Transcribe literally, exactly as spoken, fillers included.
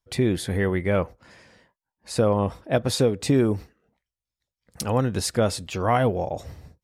two. So here we go. So episode two, I want to discuss drywall.